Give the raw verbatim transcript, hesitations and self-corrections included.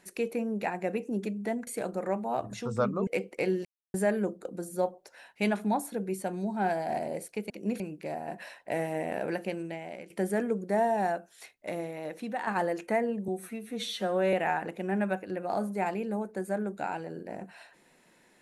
سكيتنج عجبتني جدا، نفسي اجربها. بشوف التزلج. ال- التزلج بالظبط. هنا في مصر بيسموها سكيتنج نيفنج، آه، آه، لكن التزلج ده آه، في بقى على التلج وفي في الشوارع، لكن انا بك- اللي بقصدي عليه اللي هو التزلج على ال-